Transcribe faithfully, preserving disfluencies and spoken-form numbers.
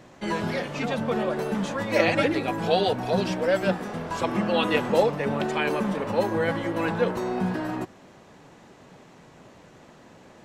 Yeah, you just put it like a tree. Yeah, anything, a pole, a post, whatever. Some people on their boat, they want to tie them up to the boat, wherever you want to do.